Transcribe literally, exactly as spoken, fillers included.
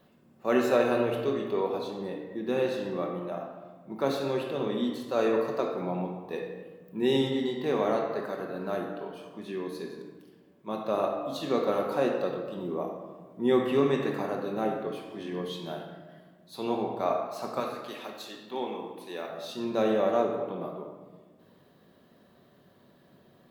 ファリサイ派の人々をはじめユダヤ人は皆、昔の人の言い伝えを固く守って、念入りに手を洗ってからでないと食事をせず、また市場から帰った時には、身を清めてからでないと食事をしない。その他、杯、鉢、銅の器や寝台を洗うことなど、